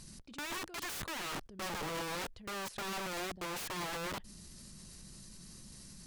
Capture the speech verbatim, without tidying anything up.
Did you ever go to school? The man retorted, turning slowly, then aside.